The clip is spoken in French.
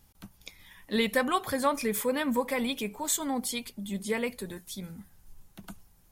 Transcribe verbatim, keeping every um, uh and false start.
Les tableaux présentent les phonèmes vocaliques et consonantiques du dialecte de Tim.